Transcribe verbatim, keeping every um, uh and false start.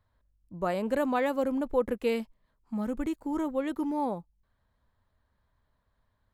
பயங்கர மழை வரும்னு போட்டிருக்கே, மறுபடி கூரை ஒழுகுமோ?